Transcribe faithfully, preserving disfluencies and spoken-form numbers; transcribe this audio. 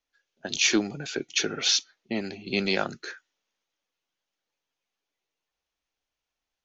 and shoe manufacturers in Yin Yang.